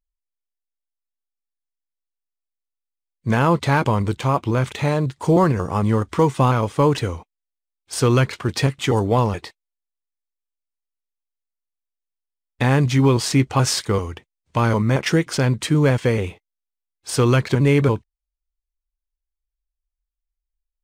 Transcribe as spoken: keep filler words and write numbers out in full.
Now tap on the top left-hand corner on your profile photo. Select Protect Your Wallet. And you will see passcode, biometrics and two F A. Select Enable.